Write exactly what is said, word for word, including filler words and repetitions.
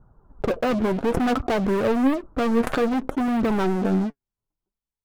que eble dismortablejme povus revi tiun demandon.